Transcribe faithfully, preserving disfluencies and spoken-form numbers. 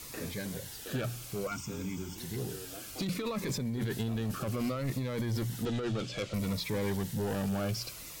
agenda yeah. for us as leaders to deal with. Do you feel like it's a never-ending problem, though? You know, there's a, the movement's happened in Australia with war on waste.